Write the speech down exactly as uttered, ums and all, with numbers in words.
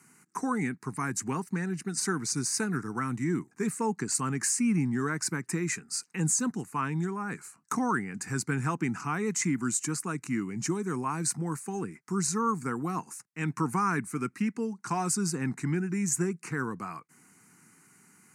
Corient provides wealth management services centered around you. They focus on exceeding your expectations and simplifying your life. Corient has been helping high achievers just like you enjoy their lives more fully, preserve their wealth, and provide for the people, causes, and communities they care about.